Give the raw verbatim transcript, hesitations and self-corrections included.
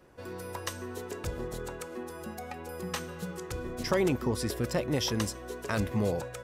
training courses for technicians, and more.